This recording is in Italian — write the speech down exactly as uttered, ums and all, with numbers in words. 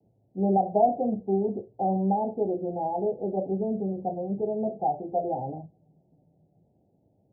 Nella Belton Food è un marchio regionale ed è presente unicamente nel mercato italiano.